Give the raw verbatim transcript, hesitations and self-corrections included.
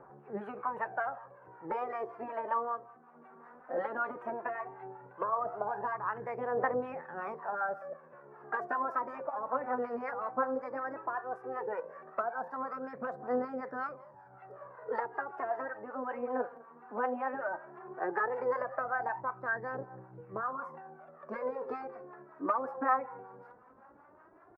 Müzik konuşakta bell H P Lenovo लेनोवोचे ThinkPad Mouse Mouse guard आणि त्याच्यानंतर मी एक कस्टमरसाठी एक ऑफर ठेवलेली आहे. ऑफर मी त्याच्यामध्ये पाच वस्तू देतोय. पाच वस्तूमध्ये मी फर्स्ट प्रिंटिंग देतोय लॅपटॉप चार्जर बिगो ओरिजिनल वन इयर गॅरंटीचा लॅपटॉप आहे. Laptop charger Mouse cleaning kit Mouse pad